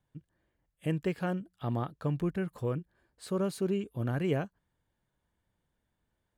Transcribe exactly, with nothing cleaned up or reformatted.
ᱮᱱᱛᱮᱠᱷᱟᱱ, ᱟᱢᱟᱜ ᱠᱚᱢᱯᱤᱭᱩᱴᱟᱨ ᱠᱷᱚᱱ ᱥᱚᱨᱟᱥᱚᱨᱤ ᱚᱱᱟ ᱨᱮᱭᱟᱜ